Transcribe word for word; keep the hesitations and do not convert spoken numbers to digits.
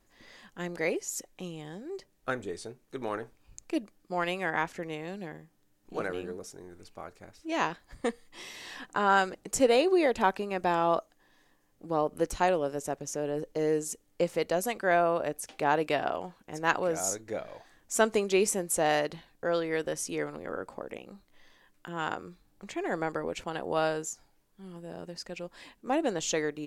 I'm Grace, and... I'm Jason. Good morning. Good morning or afternoon or whenever evening. You're listening to this podcast. Yeah. um, today we are talking about, well, the title of this episode is, is If It Doesn't Grow, It's Gotta Go. And it's that was gotta go. Something Jason said earlier this year when we were recording. Um, I'm trying to remember which one it was. Oh, the other schedule. It might have been the sugar